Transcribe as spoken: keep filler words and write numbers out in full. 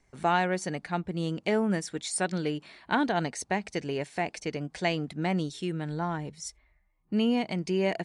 The virus and accompanying illness which suddenly and unexpectedly affected and claimed many human lives. Near and dear